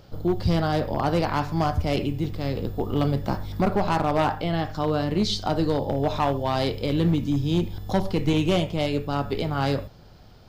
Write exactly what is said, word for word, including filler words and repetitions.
ku keenayo oo adiga caafimaadkaaga iyo dilkaaga ay ku lamid tahay marka waxa rabaa inay qawaarish adiga oo waxa waaye ee la mid yihiin qofka deegaankaaga baabi'inayo